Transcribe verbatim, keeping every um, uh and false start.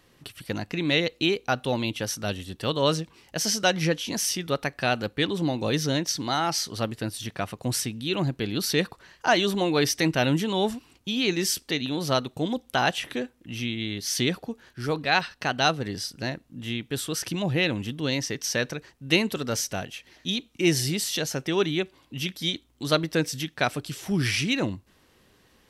que fica na Crimeia, e atualmente a cidade de Teodósia. Essa cidade já tinha sido atacada pelos mongóis antes, mas os habitantes de Cafa conseguiram repelir o cerco. Aí os mongóis tentaram de novo, e eles teriam usado como tática de cerco jogar cadáveres, né, de pessoas que morreram de doença, etcétera, dentro da cidade. E existe essa teoria de que os habitantes de Cafa que fugiram